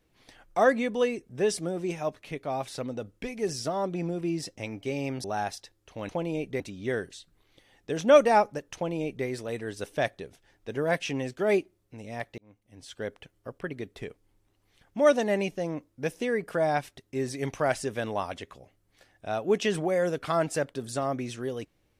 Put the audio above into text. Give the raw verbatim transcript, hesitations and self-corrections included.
Arguably, this movie helped kick off some of the biggest zombie movies and games last twenty-eight years. There's no doubt that twenty-eight Days Later is effective. The direction is great, and the acting and script are pretty good too. More than anything, the theory craft is impressive and logical, uh, which is where the concept of zombies really...